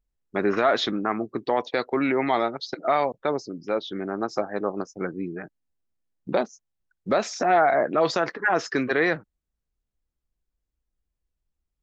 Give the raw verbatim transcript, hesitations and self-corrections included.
ما تزهقش منها، ممكن تقعد فيها كل يوم على نفس القهوة بتاع، بس ما تزهقش منها، ناسها حلوة وناسها لذيذة يعني. بس بس آه، لو سألتني على اسكندرية.